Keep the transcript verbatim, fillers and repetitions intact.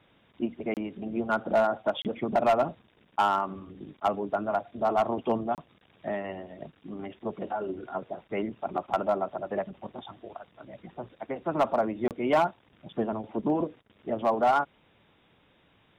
i que hi tingui una altra estació soterrada um, al voltant de la, de la rotonda eh, més propera al, al castell per la part de la carretera que porta a Sant Cugat. Aquesta, aquesta és la previsió que hi ha, després en un futur ja es veurà